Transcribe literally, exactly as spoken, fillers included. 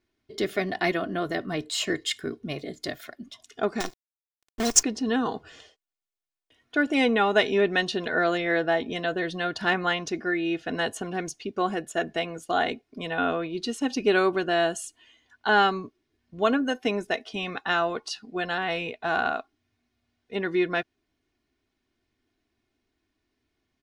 different. I don't know that my church group made it different. Okay. That's good to know. Dorothy, I know that you had mentioned earlier that, you know, there's no timeline to grief, and that sometimes people had said things like, you know, you just have to get over this. Um, one of the things that came out when I uh, interviewed my